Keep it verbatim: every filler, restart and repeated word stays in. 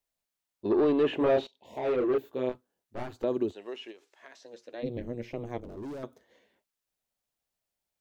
L'ui Nishmas Chaya Rivka Bas David, whose anniversary of passing us today. May her neshama have an aliyah.